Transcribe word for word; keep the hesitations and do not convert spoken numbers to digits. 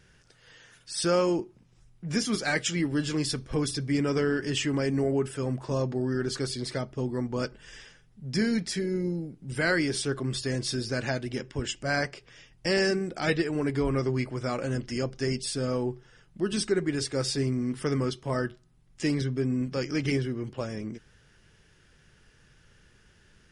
So this was actually originally supposed to be another issue of my Norwood Film Club where we were discussing Scott Pilgrim, but due to various circumstances that had to get pushed back, and I didn't want to go another week without an empty update, so we're just going to be discussing, for the most part, things we've been, like the games we've been playing.